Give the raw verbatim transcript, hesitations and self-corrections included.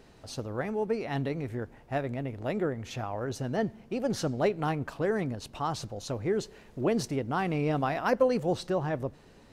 So the rain will be ending if you're having any lingering showers, and then even some late night clearing is possible. So here's Wednesday at nine A M I, I believe we'll still have the